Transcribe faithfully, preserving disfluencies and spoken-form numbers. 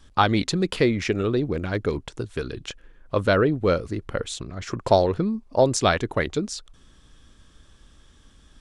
I meet him occasionally when I go to the village. A very worthy person. I should call him on slight acquaintance."